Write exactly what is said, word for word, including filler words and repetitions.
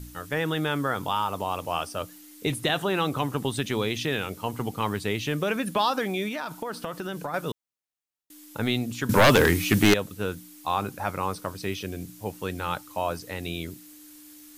or family member and blah, blah, blah, blah. So it's definitely an uncomfortable situation, an uncomfortable conversation. But if it's bothering you, yeah, of course, talk to them privately. I mean, it's your brother. You should be able to on, have an honest conversation and hopefully not cause any